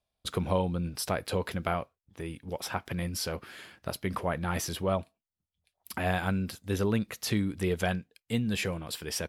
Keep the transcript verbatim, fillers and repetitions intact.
come home and started talking about the what's happening. So that's been quite nice as well. Uh, and there's a link to the event in the show notes for this